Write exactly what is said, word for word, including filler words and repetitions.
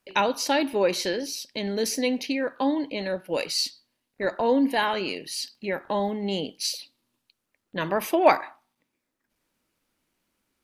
outside voices and listening to your own inner voice, your own values, your own needs. Number four,